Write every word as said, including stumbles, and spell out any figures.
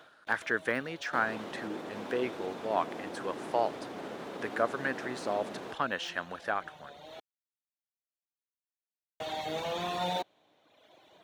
After vainly trying to inveigle Locke into a fault, the government resolved to punish him without one.